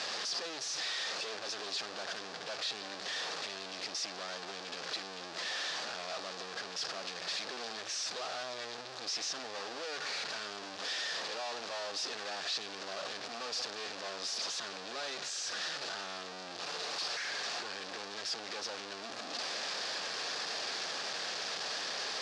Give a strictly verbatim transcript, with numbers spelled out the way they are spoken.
space. Gabe has a really strong background in production, and you can see why we ended up doing uh, a lot of the work on this project. If you go to the next slide, you see some of our work. Um, it all involves interaction. Most of it involves sound and lights. Um, go ahead and go to the next one. You guys already know.